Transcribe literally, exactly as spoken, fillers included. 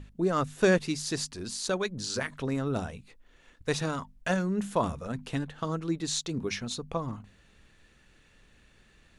We are thirty sisters so exactly alike that our own father cannot hardly distinguish us apart.